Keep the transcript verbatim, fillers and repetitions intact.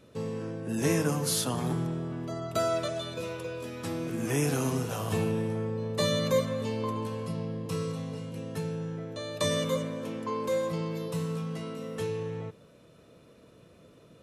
Little song, little love.